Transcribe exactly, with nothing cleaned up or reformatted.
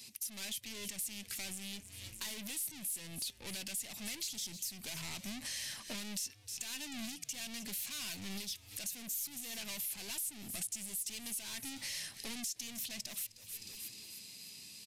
Zum Beispiel, dass sie quasi allwissend sind oder dass sie auch menschliche Züge haben. Und darin liegt ja eine Gefahr, nämlich, dass wir uns zu sehr darauf verlassen, was die Systeme sagen und denen vielleicht auch